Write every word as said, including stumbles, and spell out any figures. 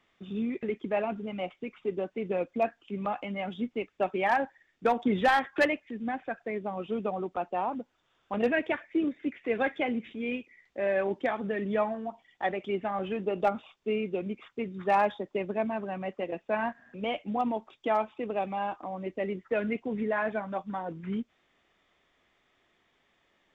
vu l'équivalent d'une M R C qui s'est doté d'un plan de climat-énergie territorial. Donc, ils gèrent collectivement certains enjeux, dont l'eau potable. On avait un quartier aussi qui s'est requalifié euh, au cœur de Lyon avec les enjeux de densité, de mixité d'usage. C'était vraiment, vraiment intéressant. Mais moi, mon coup de cœur, c'est vraiment, on est allé visiter un éco-village en Normandie.